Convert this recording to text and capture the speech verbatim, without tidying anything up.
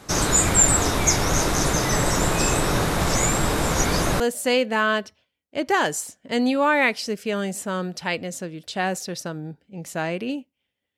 Let's say that it does, and you are actually feeling some tightness of your chest or some anxiety.